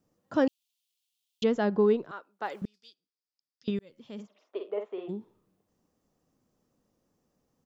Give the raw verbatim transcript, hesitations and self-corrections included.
Wages are going up, but rebate period has stayed the same.